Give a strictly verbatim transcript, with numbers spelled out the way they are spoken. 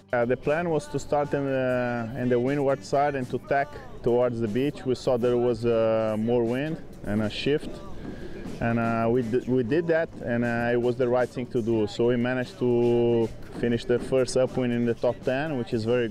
Uh, the plan was to start in the, in the windward side and to tack towards the beach. We saw there was uh, more wind and a shift, and uh, we, we did that, and uh, it was the right thing to do. So we managed to finish the first upwind in the top ten, which is very